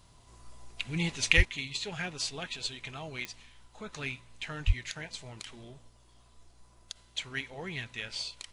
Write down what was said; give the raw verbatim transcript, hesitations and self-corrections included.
When you hit the escape key, you still have the selection, so you can always quickly turn to your transform tool to reorient this